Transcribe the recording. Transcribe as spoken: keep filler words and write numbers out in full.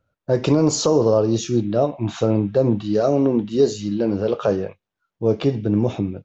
Akken ad nessaweḍ ɣer yiswi-nneɣ, nefren-d amedya n umedyaz yellan d alqayan, Wakil Ben Muḥemmed.